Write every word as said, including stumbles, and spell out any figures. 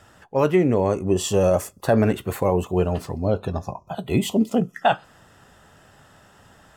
Well, I do know it was uh, ten minutes before I was going home from work, and I thought, I better do something.